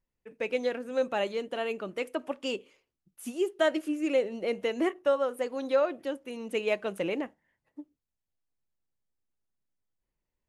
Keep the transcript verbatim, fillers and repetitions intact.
Pequeño resumen para yo entrar en contexto, porque sí está difícil en- entender todo. Según yo, Justin seguía con Selena.